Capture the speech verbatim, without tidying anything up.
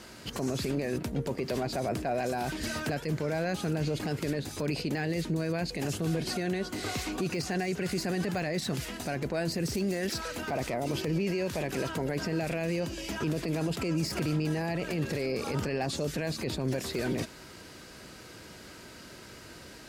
Como single un poquito más avanzada la, la temporada. Son las dos canciones originales, nuevas, que no son versiones y que están ahí precisamente para eso, para que puedan ser singles, para que hagamos el vídeo, para que las pongáis en la radio y no tengamos que discriminar entre, entre las otras que son versiones.